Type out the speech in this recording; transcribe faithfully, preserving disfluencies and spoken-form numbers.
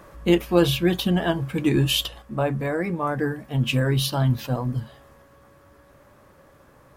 It was written and produced by Barry Marder and Jerry Seinfeld.